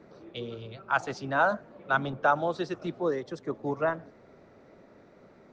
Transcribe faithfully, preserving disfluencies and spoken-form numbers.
eh, asesinada. Lamentamos ese tipo de hechos que ocurran